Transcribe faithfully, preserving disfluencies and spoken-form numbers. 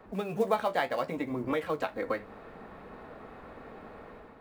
มึงพูดว่าเข้าใจแต่ว่าจริงๆมึงไม่เข้าใจเลยเว้ย